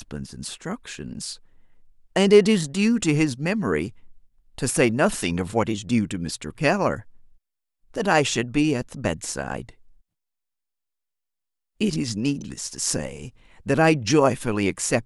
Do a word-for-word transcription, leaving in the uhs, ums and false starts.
husband's instructions, and it is due to his memory, to say nothing of what is due to Mister Keller, that I should be at the bedside. It is needless to say that I joyfully accepted